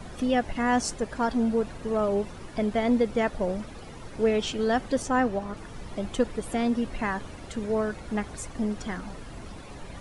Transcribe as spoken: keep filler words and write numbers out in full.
Thea passed the cottonwood grove and then the depot, where she left the sidewalk and took the sandy path toward Mexican Town.